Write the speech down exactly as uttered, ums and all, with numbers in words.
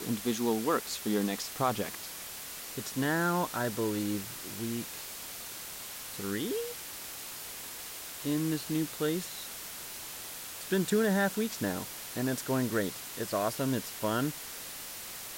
and visual works for your next project. It's now, I believe, week three in this new place. It's been two and a half weeks now, and it's going great. It's awesome, it's fun.